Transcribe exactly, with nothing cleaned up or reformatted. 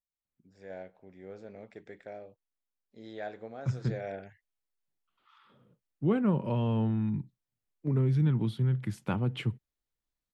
O sea, curioso, ¿no? Qué pecado. Y algo más, o sea, Bueno, um, una vez en el bus en el que estaba chocando,